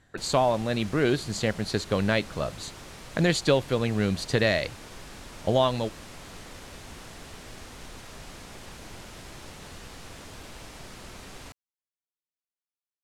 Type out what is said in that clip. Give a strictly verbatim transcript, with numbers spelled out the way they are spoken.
Saul and Lenny Bruce in San Francisco nightclubs, and they're still filling rooms today. Along the